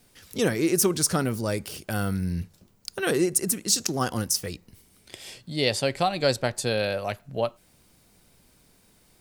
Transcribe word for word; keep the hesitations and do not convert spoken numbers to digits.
you know, it's all just kind of like, um, I don't know, it's, it's, it's just light on its feet. Yeah, so it kind of goes back to like what